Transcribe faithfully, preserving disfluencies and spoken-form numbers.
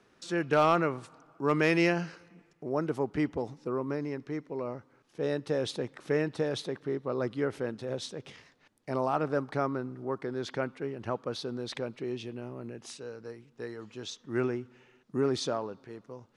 Mister Don of Romania, wonderful people. The Romanian people are fantastic, fantastic people, like you're fantastic. And a lot of them come and work in this country and help us in this country, as you know, and it's uh, they, they are just really, really solid people.